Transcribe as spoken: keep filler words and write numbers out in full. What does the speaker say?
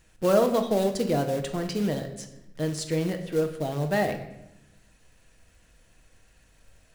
Boil the whole together twenty minutes, then strain it through a flannel bag.